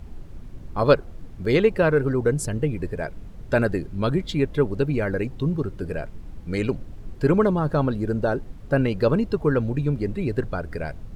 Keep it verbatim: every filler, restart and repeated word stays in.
அவர் வேலைக்காரர்களுடன் சண்டையிடுகிறார், தனது மகிழ்ச்சியற்ற உதவியாளரை துன்புறுத்துகிறார், மேலும் திருமணமாகாமல் இருந்தால் தன்னை கவனித்துக் கொள்ள முடியும் என்று எதிர்பார்க்கிறார்.